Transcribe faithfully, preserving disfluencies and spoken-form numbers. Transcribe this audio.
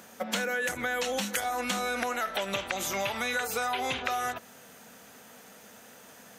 Pero ella me busca una demonia cuando con su amiga se juntan.